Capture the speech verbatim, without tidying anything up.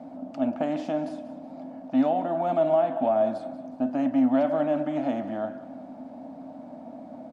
and patience. The older women likewise, that they be reverent in behavior,